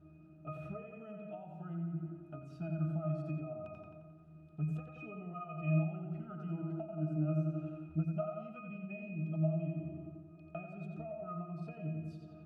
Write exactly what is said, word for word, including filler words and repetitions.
a fragrant offering and sacrifice to God. But sexual immorality and all impurity or covetousness must not even be named among you, as is proper among saints.